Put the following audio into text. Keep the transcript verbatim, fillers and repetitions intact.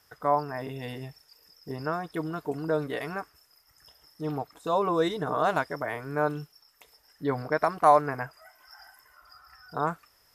con này thì thì nói chung nó cũng đơn giản lắm. Nhưng một số lưu ý nữa là các bạn nên dùng cái tấm tôn này nè. Đó,